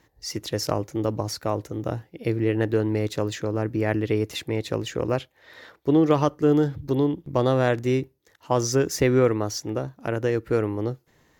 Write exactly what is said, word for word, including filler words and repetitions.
stres altında, baskı altında evlerine dönmeye çalışıyorlar, bir yerlere yetişmeye çalışıyorlar. Bunun rahatlığını, bunun bana verdiği hazzı seviyorum aslında. Arada yapıyorum bunu.